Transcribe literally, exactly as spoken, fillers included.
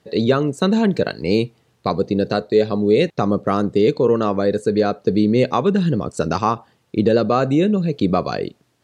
යං සඳහන් කරන්නේ පවතින තත්ත්වය හමුවේ තම ප්‍රාන්තයේ කොරෝනා වෛරස ව්‍යාප්ත වීමේ අවධානමක් සඳහා ඉඩ ලබා දිය නොහැකි බවයි.